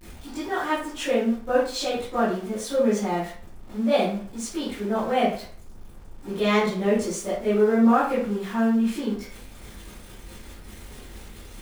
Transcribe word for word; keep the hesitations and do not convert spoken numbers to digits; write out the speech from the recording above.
He did not have the trim, boat-shaped body that swimmers have, and then his feet were not webbed. He began to notice that they were remarkably homely feet.